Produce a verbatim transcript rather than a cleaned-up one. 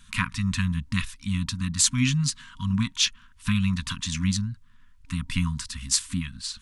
The captain turned a deaf ear to their dissuasions, on which, failing to touch his reason, they appealed to his fears.